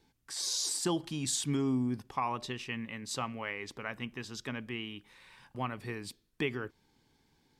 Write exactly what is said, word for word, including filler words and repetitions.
silky smooth politician in some ways, but I think this is going to be one of his bigger